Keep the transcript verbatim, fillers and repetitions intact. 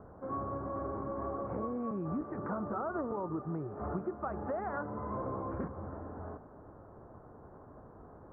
Hey, you should come to Otherworld with me. We could fight there.